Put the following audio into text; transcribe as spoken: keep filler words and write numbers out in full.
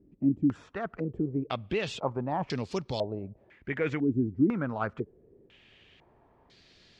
and to step into the abyss of the National Football League because it was his dream in life to